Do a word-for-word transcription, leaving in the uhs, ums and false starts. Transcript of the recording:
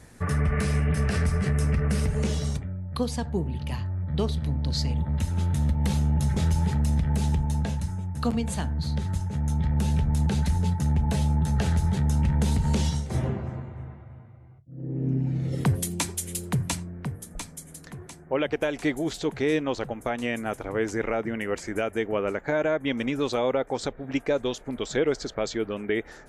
Cosa Pública dos punto cero. Comenzamos. Hola, ¿qué tal? Qué gusto que nos acompañen a través de Radio Universidad de Guadalajara. Bienvenidos ahora a Cosa Pública dos punto cero, este espacio donde